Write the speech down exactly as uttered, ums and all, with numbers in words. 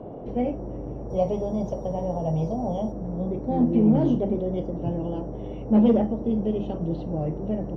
fait, il avait donné une certaine valeur à la maison. Hein. Vous vous rendez compte ? Puis moi, je lui avais donné cette valeur-là. Il m'avait apporté une belle écharpe de soie. Il pouvait l'apporter.